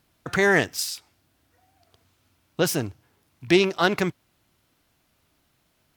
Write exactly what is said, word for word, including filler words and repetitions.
our parents. Listen, being uncompassionate